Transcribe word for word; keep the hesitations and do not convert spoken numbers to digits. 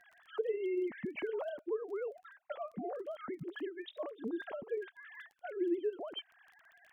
Hey, future lab, where will talk more about frequency of response in this context. I really just want